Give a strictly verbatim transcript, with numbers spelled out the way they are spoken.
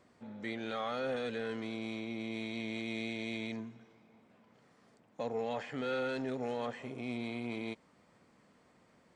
بالعالمين الرحمن الرحيم